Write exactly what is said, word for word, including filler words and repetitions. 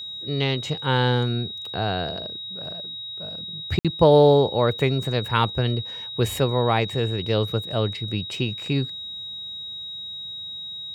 And um, uh, uh, uh, people or things that have happened with civil rights as it deals with L G B T Q